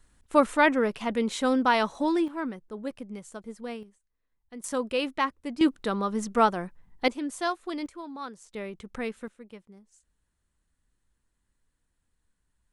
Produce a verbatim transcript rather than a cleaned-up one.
For Frederick had been shown by a holy hermit the wickedness of his ways, and so gave back the dukedom of his brother, and himself went into a monastery to pray for forgiveness.